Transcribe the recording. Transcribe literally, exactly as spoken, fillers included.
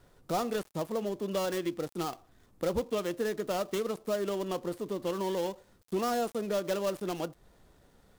కాంగ్రెస్ సఫలమవుతుందా అనేది ప్రశ్న. ప్రభుత్వ వ్యతిరేకత తీవ్ర స్థాయిలో ఉన్న ప్రస్తుత తరుణంలో సునాయాసంగా గెలవాల్సిన